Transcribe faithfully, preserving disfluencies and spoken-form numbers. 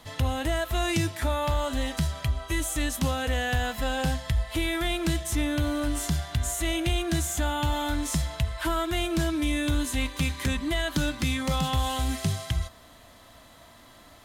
Whatever you call it, this is whatever. Hearing the tunes, singing the songs, humming the music, it could never be wrong.